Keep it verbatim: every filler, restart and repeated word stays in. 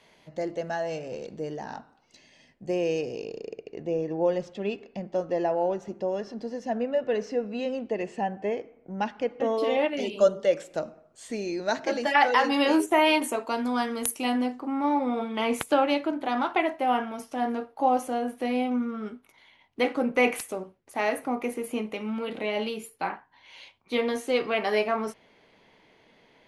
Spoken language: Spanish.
el tema de, de la de, de Wall Street, entonces, de la bolsa y todo eso. Entonces a mí me pareció bien interesante, más que Qué todo el chévere. contexto. Sí, más que la Total, a historia en mí me sí. gusta eso, cuando van mezclando como una historia con trama, pero te van mostrando cosas de, mm, del contexto, ¿sabes? Como que se siente muy realista. Yo no sé, bueno, digamos.